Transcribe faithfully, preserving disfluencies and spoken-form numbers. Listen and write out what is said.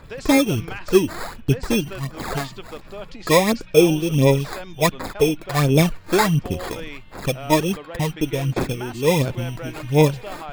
Take it, please. It is God only knows what state our left flank is in. The body confidentially lowered in his voice.